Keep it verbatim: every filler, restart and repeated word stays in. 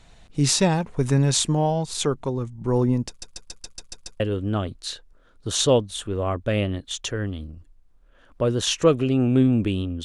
He sat within a small circle of brilliant dead of night, the sods with our bayonets turning. By the struggling moonbeams